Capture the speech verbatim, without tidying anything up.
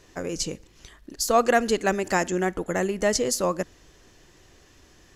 આવે છે। સો ગ્રામ જેટલા મેં કાજુના ટુકડા લીધા છે। સો ગ્રામ